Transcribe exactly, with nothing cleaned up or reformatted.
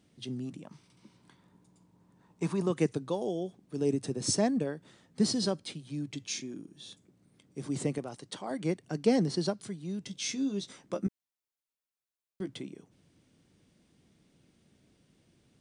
in medium. If we look at the goal related to the sender, this is up to you to choose. If we think about the target, again, this is up for you to choose, but to you.